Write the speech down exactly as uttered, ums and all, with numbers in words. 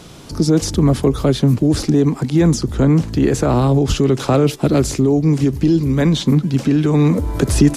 Gesetzt, um erfolgreich im Berufsleben agieren zu können. Die S R H Hochschule Calw hat als Slogan: Wir bilden Menschen. Die Bildung bezieht